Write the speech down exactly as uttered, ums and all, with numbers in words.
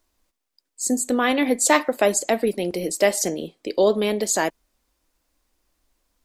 Since the miner had sacrificed everything to his destiny, the old man decided